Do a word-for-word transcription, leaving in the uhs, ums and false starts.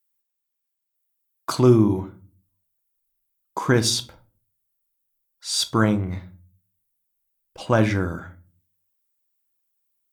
clue, crisp, spring, pleasure.